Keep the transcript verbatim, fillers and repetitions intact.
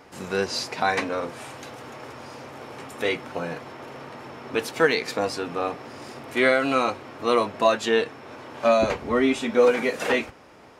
this kind of fake plant. It's pretty expensive though. If you're having a little budget, uh, where you should go to get fake